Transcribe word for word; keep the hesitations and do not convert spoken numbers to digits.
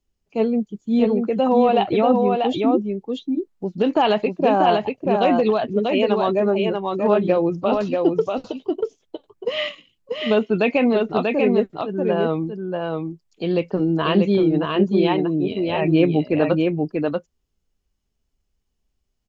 اتكلم كتير اتكلم وكده، هو كتير لا وكده، يقعد هو لا ينكشني. يقعد ينكشني. وفضلت على وفضلت فكرة على لغاية فكرة دلوقتي لغاية الحقيقة أنا دلوقتي معجبة الحقيقة بيه، أنا بس هو معجبة بيه، اتجوز بس هو بقى اتجوز بقى خلاص. بس ده كان بس من ده أكتر كان من الناس أكتر الناس ال- ال- اللي كان اللي عندي من كان عندي ناحيته يعني يعني إعجاب وكده. بس إعجاب وكده. بس